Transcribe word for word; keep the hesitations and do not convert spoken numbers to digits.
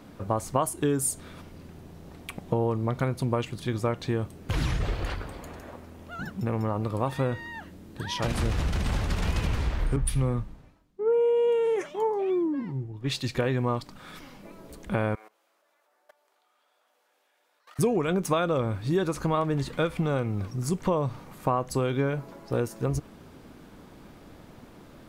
was was ist. Und man kann jetzt zum Beispiel, wie gesagt, hier nehmen wir mal eine andere Waffe. Die Scheiße. Hüpfen. Richtig geil gemacht. Ähm. So, dann geht's weiter. Hier, das kann man ein wenig öffnen. Super Fahrzeuge. Das heißt, ganz